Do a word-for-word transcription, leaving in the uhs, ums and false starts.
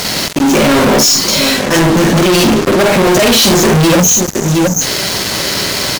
these areas. And the, the recommendations that the U S